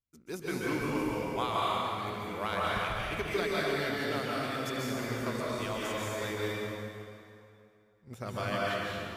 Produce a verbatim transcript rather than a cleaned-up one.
it's been brewed for a while, right? It could be like, like, you know, that's how I